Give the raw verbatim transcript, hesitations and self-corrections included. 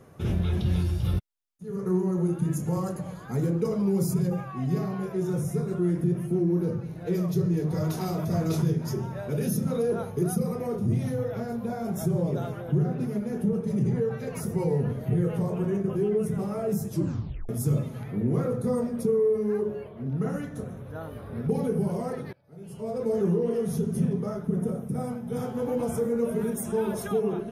Here at the Royal Wilkins Park, and you don't know, say, yam is a celebrated food in Jamaica and all kind of things. Additionally, it's all about here and dancehall, branding and networking here Expo. Here, corporate interviews by Streets. Welcome to Merrick Boulevard. And it's all about the Royal Chateau Banquet. Thank God, my mama said enough in this school.